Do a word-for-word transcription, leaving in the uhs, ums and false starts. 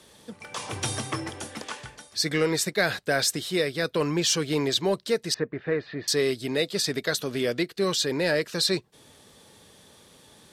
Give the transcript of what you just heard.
Συγκλονιστικά τα στοιχεία για τον μισογυνισμό και τις επιθέσεις σε γυναίκες, ειδικά στο διαδίκτυο, σε νέα έκθεση